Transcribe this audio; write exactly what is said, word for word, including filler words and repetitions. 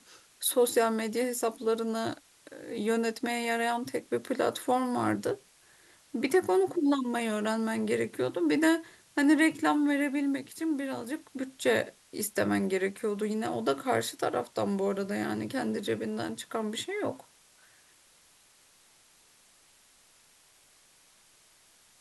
sosyal medya hesaplarını e, yönetmeye yarayan tek bir platform vardı. Bir tek onu kullanmayı öğrenmen gerekiyordu. Bir de hani reklam verebilmek için birazcık bütçe istemen gerekiyordu. Yine o da karşı taraftan bu arada, yani kendi cebinden çıkan bir şey yok.